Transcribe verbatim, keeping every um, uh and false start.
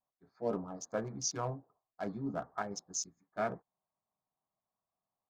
que forma esta división ayuda a especificar